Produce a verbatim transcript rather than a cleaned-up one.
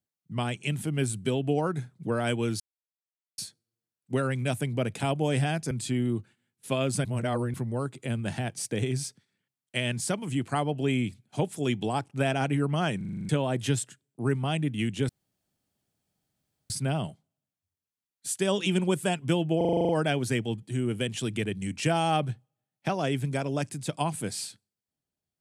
my infamous billboard where I was wearing nothing but a cowboy hat and to fuzz and one hour in from work and the hat stays. And some of you probably, hopefully, blocked that out of your mind until I just reminded you just now. Still, even with that billboard, I was able to eventually get a new job. Hell, I even got elected to office.